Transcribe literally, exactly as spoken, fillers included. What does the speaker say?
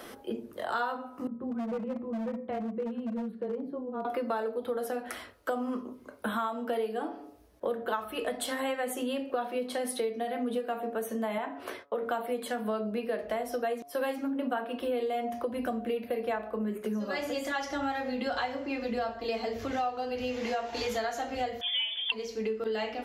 आप two hundred या two hundred ten पे ही यूज करें, सो आपके बालों को थोड़ा सा कम हार्म करेगा और काफी अच्छा है। वैसे ये काफी अच्छा स्ट्रेटनर है, मुझे काफी पसंद आया और काफी अच्छा वर्क भी करता है। सो गाइस सो गाइस मैं अपनी बाकी की हेयर लेंथ को भी कंप्लीट करके आपको मिलती हूँ। गाइस ये था आज का हमारा वीडियो। आई होप ये वीडियो आपके लिए हेल्पफुल रहा होगा। अगर ये वीडियो आपके लिए जरा सा भी हेल्पफुल है, इस वीडियो को लाइक एंड